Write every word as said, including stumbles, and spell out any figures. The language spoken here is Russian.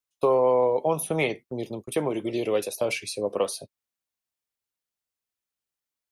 что он сумеет мирным путем урегулировать оставшиеся вопросы.